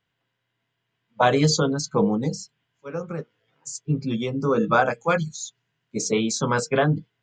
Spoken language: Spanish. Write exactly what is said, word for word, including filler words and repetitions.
Varias zonas comunes fueron renovadas incluyendo el bar Aquarius, que se hizo más grande.